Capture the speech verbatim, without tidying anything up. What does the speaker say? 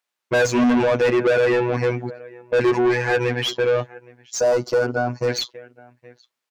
مضمون مادری برایم مهم بود، ولی روح هر نوشته را سعی کردم حفظ کنم.